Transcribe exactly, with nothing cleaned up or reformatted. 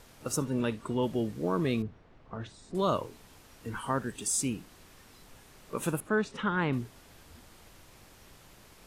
of something like global warming are slow and harder to see. But for the first time,